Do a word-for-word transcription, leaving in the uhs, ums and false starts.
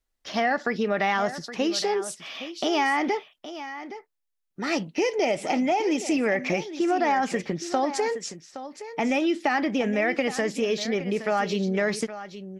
care for hemodialysis care for patients, hemodialysis patients and, and my goodness. My and then goodness. you see you were a hemodialysis consultant, consultant, and then you founded the American Association of Nephrology Nurses.